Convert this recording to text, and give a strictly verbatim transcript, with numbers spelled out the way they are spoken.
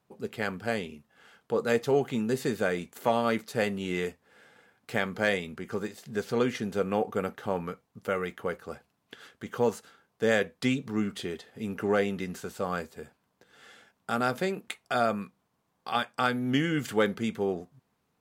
the campaign. But they're talking, this is a five, ten year campaign, because it's, the solutions are not going to come very quickly, because they're deep rooted, ingrained in society. And I think um, I, I'm moved when people